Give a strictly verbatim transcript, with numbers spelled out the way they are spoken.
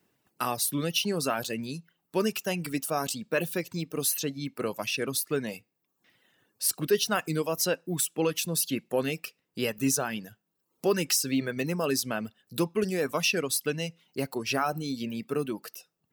a slunečního záření Ponic Tank vytváří perfektní prostředí pro vaše rostliny. Skutečná inovace u společnosti Ponic je design. Ponic svým minimalismem doplňuje vaše rostliny jako žádný jiný produkt.